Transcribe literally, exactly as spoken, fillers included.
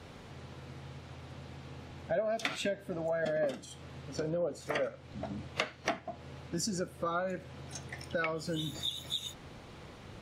I don't have to check for the wire edge because I know it's there. This is a five thousand